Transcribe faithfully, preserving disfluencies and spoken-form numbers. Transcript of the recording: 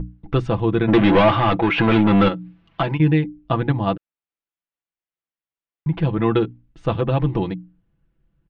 സഹോദരന്റെ വിവാഹ ആഘോഷങ്ങളിൽ നിന്ന് അനിയനെ അവന്റെ മാതാ എനിക്ക് അവനോട് സഹതാപം തോന്നി.